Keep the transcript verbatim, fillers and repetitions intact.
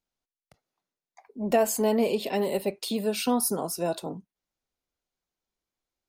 Das nenne ich eine effektive Chancenauswertung.